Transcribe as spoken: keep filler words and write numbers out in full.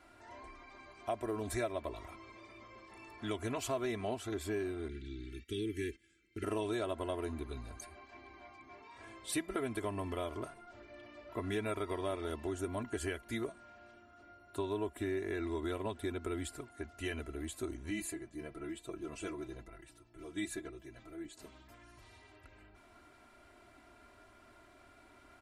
a pronunciar la palabra. Lo que no sabemos es el, todo lo que rodea la palabra independencia. Simplemente con nombrarla, conviene recordarle a Puigdemont que se activa todo lo que el gobierno tiene previsto, que tiene previsto y dice que tiene previsto, yo no sé lo que tiene previsto, pero dice que lo tiene previsto.